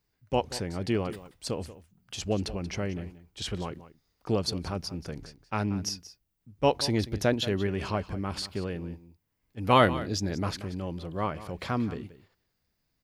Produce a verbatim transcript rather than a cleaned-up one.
boxing, I do like sort of just one-to-one training, just with like gloves and pads and things. And boxing is potentially a really hyper-masculine environment, isn't it? Masculine norms are rife, or can be.